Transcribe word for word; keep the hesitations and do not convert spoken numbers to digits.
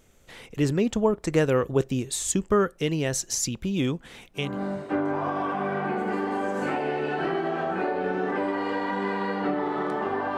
It is made to work together with the Super N E S C P U and